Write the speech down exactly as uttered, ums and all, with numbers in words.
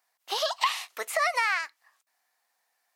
不错呢。